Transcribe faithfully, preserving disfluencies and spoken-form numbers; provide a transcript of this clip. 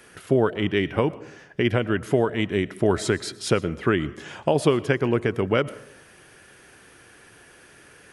four eight eight HOPE, eight hundred, four eight eight, four six seven three. Also, take a look at the web.